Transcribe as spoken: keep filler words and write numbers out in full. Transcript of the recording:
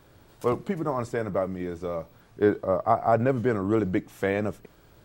What people don't understand about me is uh, it, uh, I, I've never been a really big fan of